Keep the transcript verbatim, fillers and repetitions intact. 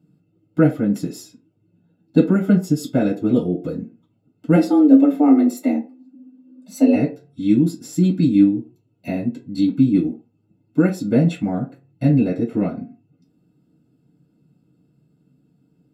Preferences. The Preferences palette will open. Press on the Performance tab. Select Use C P U and G P U. Press Benchmark and let it run.